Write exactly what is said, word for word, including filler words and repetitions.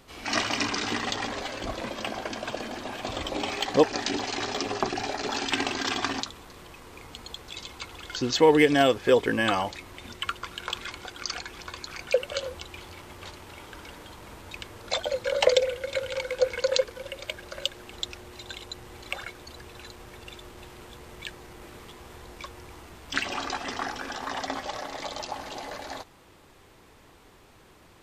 Oh. So this is what we're getting out of the filter now.